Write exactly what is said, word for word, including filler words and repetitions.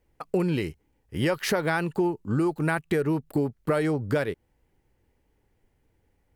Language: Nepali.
उनले यक्षगानको लोकनाट्य रूपको प्रयोग गरे।